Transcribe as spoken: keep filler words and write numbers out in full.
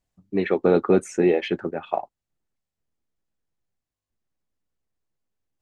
那首歌的歌词也是特别好。